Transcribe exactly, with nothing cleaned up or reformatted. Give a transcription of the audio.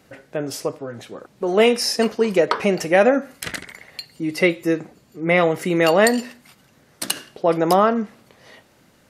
than the slip rings were. The links simply get pinned together. You take the male and female end, plug them on.